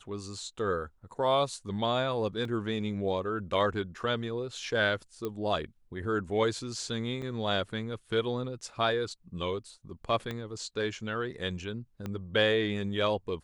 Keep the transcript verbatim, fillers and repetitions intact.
was astir. Across the mile of intervening water darted tremulous shafts of light. We heard voices singing and laughing, a fiddle in its highest notes, the puffing of a stationary engine, and the bay and yelp of